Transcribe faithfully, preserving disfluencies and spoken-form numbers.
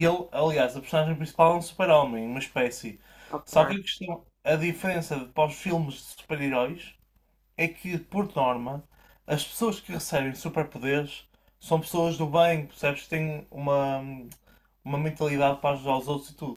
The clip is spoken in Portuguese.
Ele, aliás, a personagem principal é um super-homem, uma espécie. Só que a Ok. questão, a diferença de, para os filmes de super-heróis é que, por norma, as pessoas que recebem superpoderes são pessoas do bem, percebes? Que têm uma, uma mentalidade para ajudar os outros e tudo.